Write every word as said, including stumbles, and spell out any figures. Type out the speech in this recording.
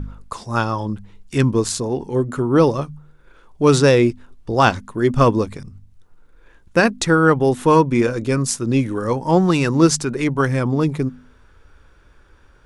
clown, imbecile, or gorilla, was a black Republican. That terrible phobia against the Negro only enlisted Abraham Lincoln